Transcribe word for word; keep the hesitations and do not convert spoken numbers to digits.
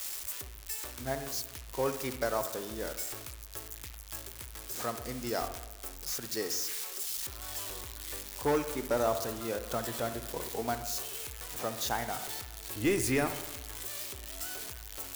Men's Goalkeeper of the Year from India, Frijes. Goalkeeper of the Year twenty twenty-four, Women's from China, Ye Zia.